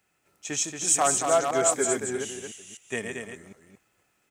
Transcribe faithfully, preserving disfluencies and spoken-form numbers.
Çeşitli sancılar gösterebilir. Deneyin.